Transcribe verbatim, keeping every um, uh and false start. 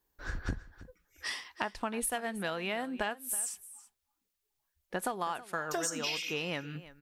At twenty-seven million, that's that's a lot for a really old game.